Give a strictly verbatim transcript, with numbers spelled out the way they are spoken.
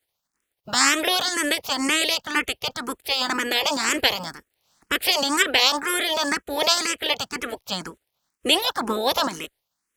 ബാംഗ്ലൂരിൽ നിന്ന് ചെന്നൈയിലേക്കുള്ള ticket book ചെയ്യണമെന്നാണ് ഞാൻ പറഞ്ഞത്. പക്ഷെ നിങ്ങൾ ബാംഗ്ലൂരിൽ നിന്ന് പൂനെയിലേക്കുള്ള ടിക്കറ്റ് ബുക്ക് ചെയ്തു. നിങ്ങൾക്ക് ബോധമല്ലേ?